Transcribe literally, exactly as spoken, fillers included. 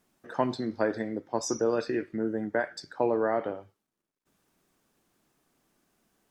contemplating the possibility of moving back to Colorado.